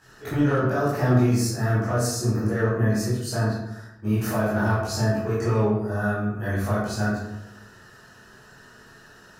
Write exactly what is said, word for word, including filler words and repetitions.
Commuter belt counties um, prices in Kildare up nearly six percent, Meath five point five percent, Wicklow um, nearly five percent.